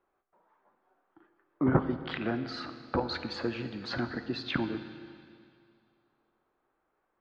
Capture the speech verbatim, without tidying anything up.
Ulrich Lenz pense qu'il s'agit d'une simple question de